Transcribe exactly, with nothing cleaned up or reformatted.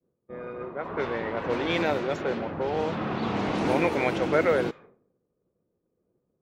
El desgaste de gasolina, desgaste de motor, uno como chofer, el